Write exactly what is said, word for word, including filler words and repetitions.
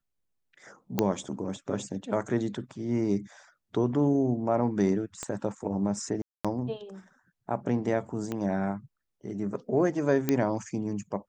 Gosto, gosto bastante. Eu acredito que todo marombeiro, de certa forma, se ele não Sim. aprender a cozinhar, ele, va- ou ele vai virar um filhinho de papai,